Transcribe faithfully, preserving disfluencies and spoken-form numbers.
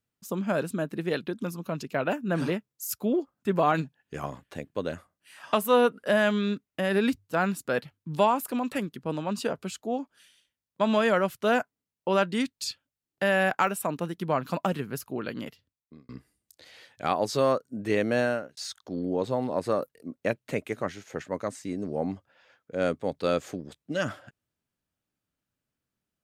som høres mer trivielt ut, men som kanskje ikke er det, nemlig sko til barn. Ja, tenk på det. Altså, um, lytteren spør, hva skal man tenke på når man kjøper sko? Man må gjøre det ofte, og det er dyrt. Uh, er det sant at ikke barn kan arve sko lenger? Mm. Ja, altså, det med sko og sånn, altså, jeg tenker kanskje først man kan si noe om uh, på en måte foten, ja.